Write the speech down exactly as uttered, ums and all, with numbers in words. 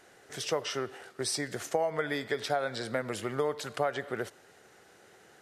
Infrastructure received a formal legal challenge as members will note to the project with a